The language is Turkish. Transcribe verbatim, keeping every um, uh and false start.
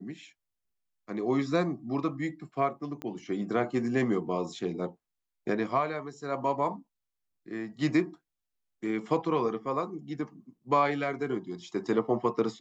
etmiş. Hani o yüzden burada büyük bir farklılık oluşuyor. İdrak edilemiyor bazı şeyler. Yani hala mesela babam e, gidip e, faturaları falan gidip bayilerden ödüyor. İşte telefon faturası